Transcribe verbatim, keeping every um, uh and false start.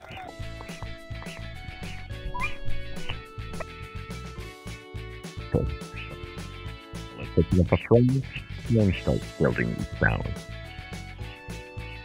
So, let's open up a phone and start building these sounds.